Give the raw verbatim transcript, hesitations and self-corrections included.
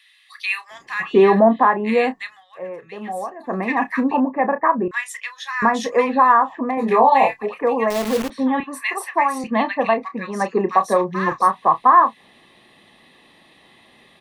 Porque eu montaria, Porque eu montaria é, demora, é, também, demora assim, também, assim como quebra-cabeça. Mas eu já Mas acho, eu já acho melhor, porque o Lego ele tem as instruções, né? Você vai seguindo aquele papelzinho passo a passo.